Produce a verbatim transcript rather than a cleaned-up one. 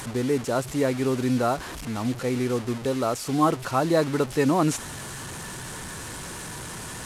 ಬೆಲೆ ಜಾಸ್ತಿ ಆಗಿರೋದ್ರಿಂದ ನಮ್ ಕೈಲಿರೋ ದುಡ್ಡೆಲ್ಲ ಸುಮಾರು ಖಾಲಿ ಆಗ್ಬಿಡತ್ತೇನೋ ಅನ್ಸ್